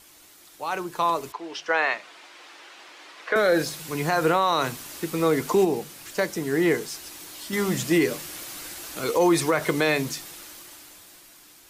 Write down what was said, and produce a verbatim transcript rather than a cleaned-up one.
Why do we call it the cool strang? Because when you have it on, people know you're cool. Protecting your ears. Huge deal. I always recommend